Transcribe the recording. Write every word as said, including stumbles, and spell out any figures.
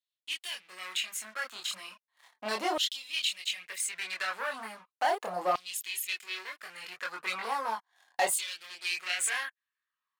И так была очень симпатичной. Но девушки вечно чем-то в себе недовольны, поэтому волнистые светлые локоны Рита выпрямляла, а серо-голубые глаза